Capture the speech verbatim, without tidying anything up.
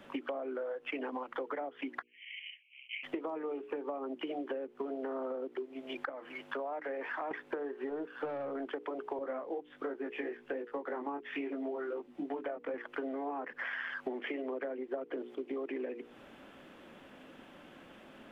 festival cinematografic. Festivalul se va întinde până duminica viitoare. Astăzi însă, începând cu ora optsprezece, este programat filmul Budapest Noir, un film realizat în studiourile